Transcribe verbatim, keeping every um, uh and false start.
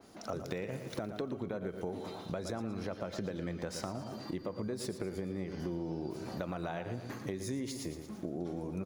altera. Portanto, todo o cuidado é pouco. Baseamos-nos a partir da alimentação e para poder se prevenir do, da malária, existe o